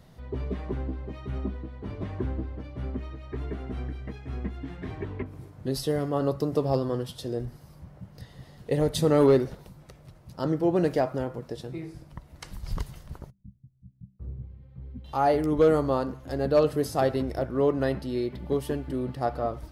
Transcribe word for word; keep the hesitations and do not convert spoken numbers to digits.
Mister Rahman অত্যন্ত ভালো মানুষ ছিলেন। এটা হচ্ছে ওনার উইল। আমি পড়বো নাকি আপনারা পড়তে চান? I, Ruba Rahman, an adult residing at Road ninety-eight, Goshen two, Dhaka,